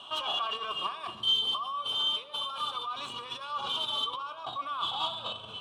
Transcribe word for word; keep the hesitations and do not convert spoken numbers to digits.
कार्यरत हैं और एक बार चवालीस भेजा, दोबारा पुनः